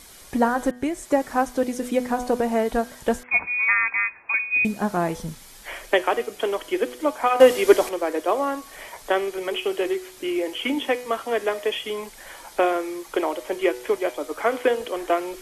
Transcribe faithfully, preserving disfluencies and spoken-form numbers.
Plante, bis der Castor, diese vier Castor-Behälter, das ihn erreichen. Na, gerade gibt es dann noch die Sitzblockade, die wird auch eine Weile dauern. Dann sind Menschen unterwegs, die einen Schienencheck machen entlang der Schienen. Ähm, genau, das sind die Aktionen, die erstmal bekannt sind und dann